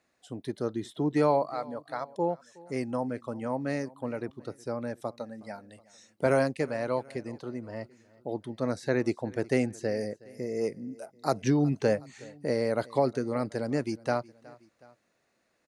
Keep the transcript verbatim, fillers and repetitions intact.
Su un titolo di studio a mio capo e nome e cognome con la reputazione fatta negli anni. Però è anche vero che dentro di me ho tutta una serie di competenze, ehm, aggiunte e raccolte durante la mia vita